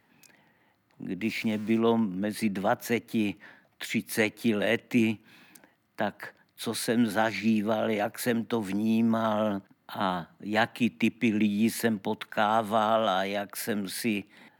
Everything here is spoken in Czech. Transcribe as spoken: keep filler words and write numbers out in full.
Když mě bylo mezi dvaceti třiceti lety, tak co jsem zažíval, jak jsem to vnímal a jaký typy lidí jsem potkával a jak jsem si